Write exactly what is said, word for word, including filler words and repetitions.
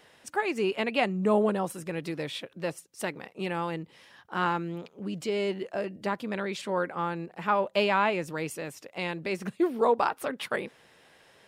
It's crazy. And again, no one else is going to do this sh- this segment, you know, and um, we did a documentary short on how A I is racist and basically robots are trained.